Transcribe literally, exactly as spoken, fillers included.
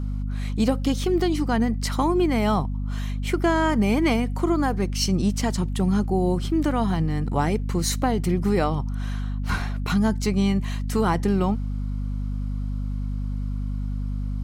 이렇게 힘든 휴가는 처음이네요. 휴가 내내 코로나 백신 이 차 접종하고 힘들어하는 와이프 수발 들고요. 방학 중인 두 아들놈